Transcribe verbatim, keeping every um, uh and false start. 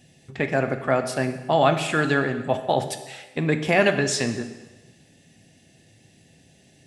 pick out of a crowd saying, oh, I'm sure they're involved in the cannabis industry.